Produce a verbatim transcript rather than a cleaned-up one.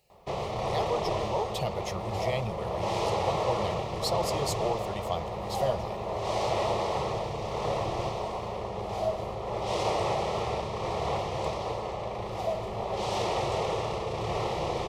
The average low temperature in January is at one point nine degrees Celsius or thirty-five degrees Fahrenheit.